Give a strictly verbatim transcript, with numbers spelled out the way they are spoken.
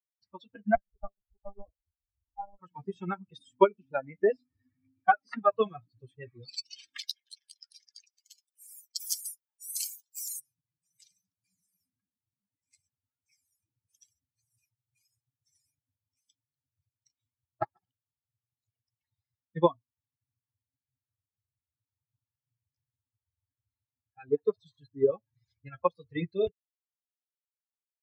Ωστόσο, πρέπει να, να προσπαθήσω να έχω και στους υπόλοιπους πλανήτες κάτι συμβατό με αυτό το σχέδιο. Λοιπόν, καλύπτω αυτούς τους δύο για να πάω στο τρίτο.